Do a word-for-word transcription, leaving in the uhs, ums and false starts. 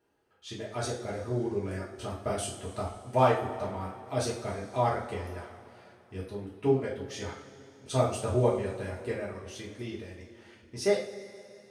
sinne asiakkaiden ruudulle ja sä oot päässyt tota, vaikuttamaan asiakkaiden arkeen ja, ja tullut tunnetuksi ja saanut sitä huomiota ja generoinut siitä liidejä, niin, niin se